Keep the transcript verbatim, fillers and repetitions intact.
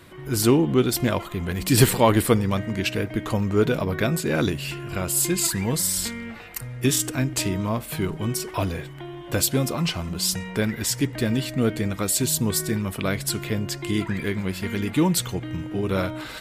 So würde es mir auch gehen, wenn ich diese Frage von jemandem gestellt bekommen würde. Aber ganz ehrlich, Rassismus ist ein Thema für uns alle, das wir uns anschauen müssen. Denn es gibt ja nicht nur den Rassismus, den man vielleicht so kennt, gegen irgendwelche Religionsgruppen oder